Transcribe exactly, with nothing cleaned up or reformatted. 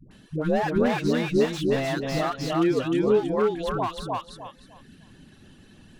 For that reason, this man sought to do the work as possible.